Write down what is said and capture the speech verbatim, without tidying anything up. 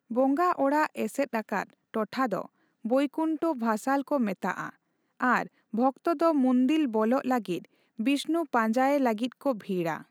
ᱵᱚᱸᱜᱟ ᱚᱲᱟᱜ ᱮᱥᱮᱫ ᱟᱠᱟᱫ ᱴᱚᱴᱷᱟ ᱫᱚ ᱵᱳᱭᱠᱩᱱᱴᱷᱚ ᱵᱷᱟᱥᱟᱞ ᱠᱚ ᱢᱮᱛᱟᱜᱼᱟ ᱟᱨ ᱵᱷᱚᱠᱛᱚ ᱫᱚ ᱢᱩᱱᱫᱤᱞ ᱵᱚᱞᱚᱜ ᱞᱟᱹᱜᱤᱫ ᱵᱤᱥᱱᱩ ᱯᱟᱸᱡᱟᱭᱮ ᱞᱟᱹᱜᱤᱫ ᱠᱚ ᱵᱷᱤᱲᱟ ᱾